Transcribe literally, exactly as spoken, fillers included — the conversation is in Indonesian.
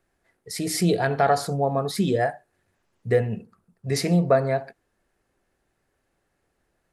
sisi antara semua manusia dan di sini banyak